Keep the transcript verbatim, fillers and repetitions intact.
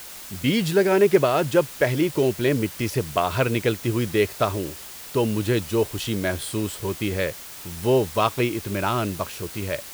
بیج لگانے کے بعد جب پہلی کونپلیں مٹی سے باہر نکلتی ہوئی دیکھتا ہوں تو مجھے جو خوشی محسوس ہوتی ہے وہ واقعی اطمینان بخش ہوتی ہے۔